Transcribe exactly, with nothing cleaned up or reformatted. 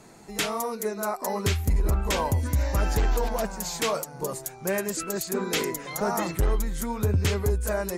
Young and I only feed across. My chick don't watch the short bus, man, especially. Cause these girls be drooling every time they